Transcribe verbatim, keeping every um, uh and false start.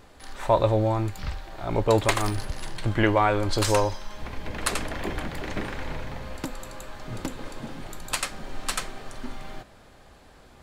Fort level one, and we'll build one on the Blue Islands as well.